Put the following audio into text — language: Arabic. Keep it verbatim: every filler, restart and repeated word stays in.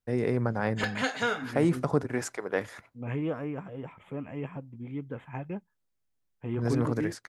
هي ايه منعاني؟ ما خايف هي اخد الريسك من الاخر. ما هي اي اي حرفيا اي حد بيجي يبدأ في حاجة، هي لازم كل اخد دي الريسك.